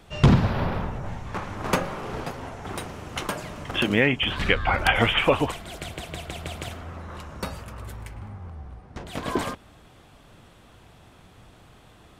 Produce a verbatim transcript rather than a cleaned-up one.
It took me ages to get back there as well.